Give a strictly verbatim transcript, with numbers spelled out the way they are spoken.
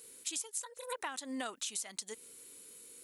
She said something about a note you sent to the...